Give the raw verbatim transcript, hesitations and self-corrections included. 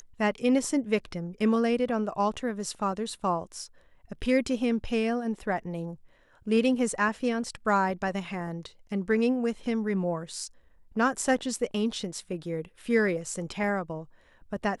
That innocent victim, immolated on the altar of his father's faults, appeared to him pale and threatening, leading his affianced bride by the hand, and bringing with him remorse, not such as the ancients figured, furious and terrible, but that